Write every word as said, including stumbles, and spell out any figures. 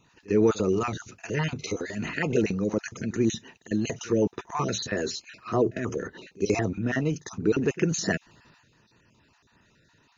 There was a lot of laughter and haggling over the country's electoral process. However, they have managed to build a consensus